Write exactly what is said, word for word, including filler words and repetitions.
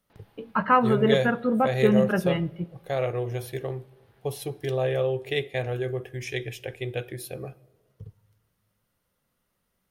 a causa delle Gyönge, perturbazioni presenti. Akár a rózsaszírom, hosszú pillája alól kéken ragyogott hűséges tekintetű szeme.